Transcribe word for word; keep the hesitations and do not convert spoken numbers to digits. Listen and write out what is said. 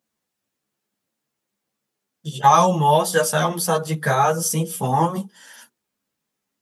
Já almoço, já saio almoçado de casa, sem fome.